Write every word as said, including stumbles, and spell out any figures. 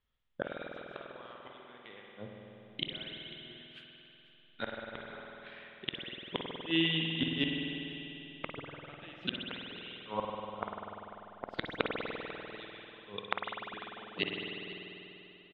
ah, uma guerra, né? E aí, ah, e aí foi e, e ele aprendendo a, as coisas da guerra, ele vendo o nível de poder